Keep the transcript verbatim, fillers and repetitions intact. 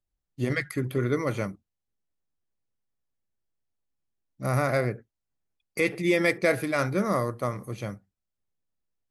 Yemek kültürü değil mi hocam? Aha, evet. Etli yemekler filan değil mi oradan hocam?